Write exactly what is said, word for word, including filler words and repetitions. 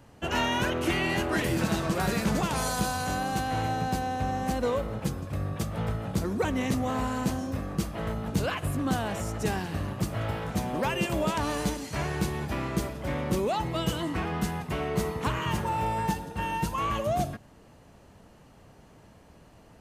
I can't breathe. I'm running wild, oh, running wild. That's my style. Running wide, open, highway, man, wild, whoop.